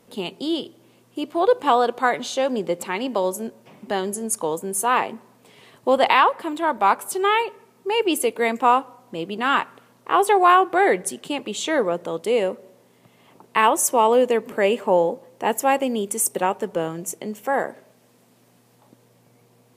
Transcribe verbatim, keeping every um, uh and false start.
can't eat. He pulled a pellet apart and showed me the tiny bowls and bones and skulls inside. Will the owl come to our box tonight? Maybe, said Grandpa. Maybe not. Owls are wild birds. You can't be sure what they'll do. Owls swallow their prey whole. That's why they need to spit out the bones and fur.